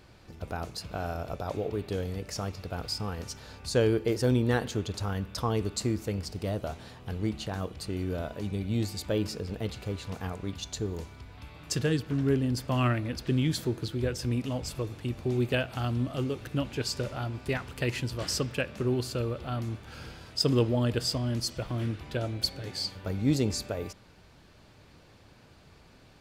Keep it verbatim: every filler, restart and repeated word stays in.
about uh, about what we're doing and excited about science. So it's only natural to try and tie the two things together and reach out to uh, you know, use the space as an educational outreach tool. Today's been really inspiring. It's been useful because we get to meet lots of other people. We get um, a look not just at um, the applications of our subject, but also at um, some of the wider science behind um, space. By using space,